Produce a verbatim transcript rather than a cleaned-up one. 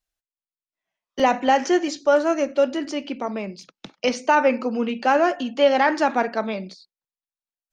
La platja disposa de tots els equipaments, està ben comunicada i té grans aparcaments.